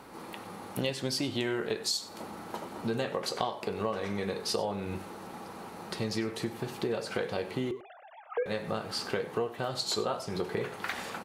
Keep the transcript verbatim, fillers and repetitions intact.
And yes, we can see here it's the network's up and running and it's on ten dot zero dot two fifty, that's correct I P, NetMax correct broadcast, so that seems okay.